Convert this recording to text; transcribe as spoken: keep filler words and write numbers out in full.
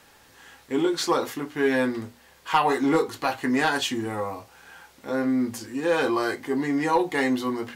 It looks like flipping how it looks back in the Attitude Era. And yeah, like, I mean, the old games on the